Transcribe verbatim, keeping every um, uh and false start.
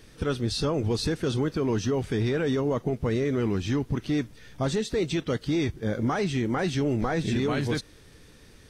Transmissão, você fez muito elogio ao Ferreira e eu acompanhei no elogio, porque a gente tem dito aqui, é, mais, de, mais de um, mais de... Mais de...